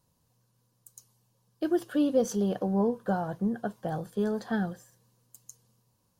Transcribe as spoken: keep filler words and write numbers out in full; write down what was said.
It was previously a walled garden of Belfield House.